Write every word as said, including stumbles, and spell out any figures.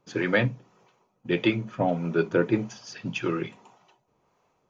Remain dating from the thirteenth century.